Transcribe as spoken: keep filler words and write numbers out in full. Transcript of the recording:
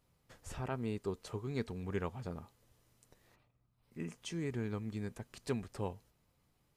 사람이 또 적응의 동물이라고 하잖아. 일주일을 넘기는 딱 기점부터